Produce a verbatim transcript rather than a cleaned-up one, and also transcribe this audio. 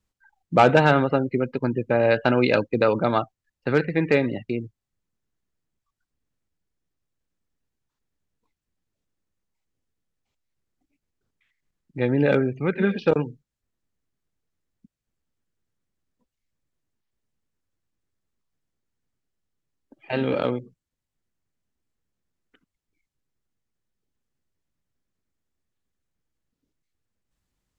بعدها مثلا كبرت، كنت في ثانوي او كده او جامعه. سافرت فين تاني؟ احكي لي. جميله قوي. سافرت فين في شرم؟ حلو قوي.